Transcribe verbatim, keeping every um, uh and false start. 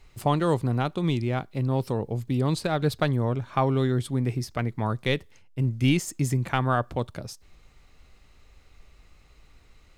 founder of Nanato Media and author of Beyond Se Habla Español, How Lawyers Win the Hispanic Market, and this is In Camera Podcast.